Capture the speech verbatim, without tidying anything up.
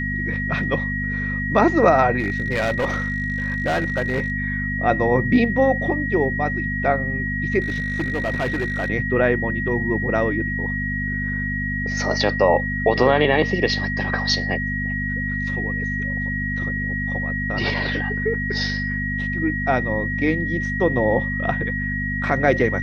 あの、まずはあれですね、あの、なんですかね、あの、貧乏根性をまず一旦リセットするのが最初ですかね、ドラえもんに道具をもらうよりも。そう、ちょっと大人になりすぎてしまったのかもしれないですね。そうですよ、本当に困ったな。結局、あの、現実とのあれ考えちゃいます。